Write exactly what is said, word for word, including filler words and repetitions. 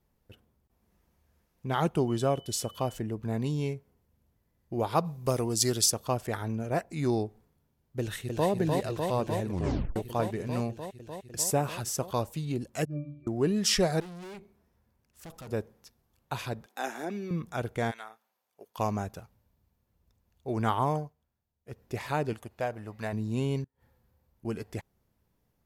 نعته وزارة الثقافة اللبنانية، وعبر وزير الثقافة عن رأيه بالخطاب اللي ألقاه بهالمناسبة، وقال بأنه الساحة الثقافية الأدبية والشعرية فقدت أحد أهم أركانها وقاماتها، ونعاه اتحاد الكتاب اللبنانيين والاتحاد